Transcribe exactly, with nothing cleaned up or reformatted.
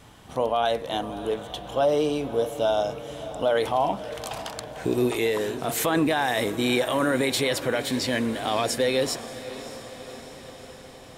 Pro Live and Live to Play with uh, Larry Hall, who is a fun guy, the owner of H A S Productions here in uh, Las Vegas.